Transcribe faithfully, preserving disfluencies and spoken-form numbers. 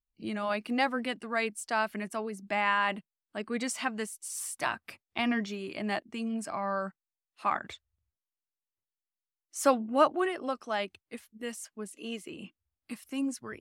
you know, I can never get the right stuff and it's always bad. Like we just have this stuck energy and that things are hard. So what would it look like if this was easy? If things were